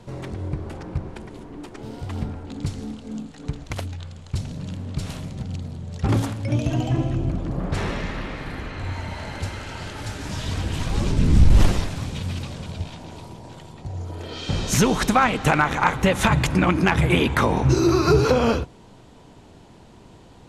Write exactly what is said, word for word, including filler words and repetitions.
Sucht weiter nach Artefakten und nach Echo.